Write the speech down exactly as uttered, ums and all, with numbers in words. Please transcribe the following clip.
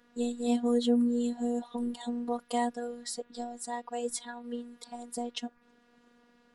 爺爺好鍾意去紅磡獲嘉道食油炸鬼炒麵艇仔粥